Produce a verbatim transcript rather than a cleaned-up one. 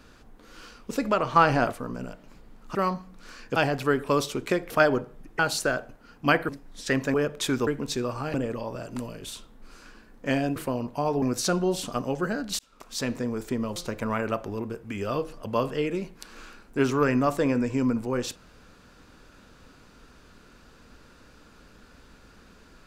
Well, think about a hi-hat for a minute. Drum, if the hi-hat's very close to a kick, if I would pass that microphone, same thing, way up to the frequency of the hi-hat, eliminate all that noise. And phone all the way with cymbals on overheads, same thing with females, I can write it up a little bit above, above eighty. There's really nothing in the human voice